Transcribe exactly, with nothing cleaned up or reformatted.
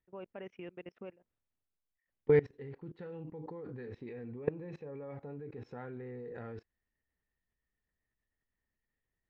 algo ahí parecido en Venezuela. Pues he escuchado un poco de, sí, el duende se habla bastante que sale a veces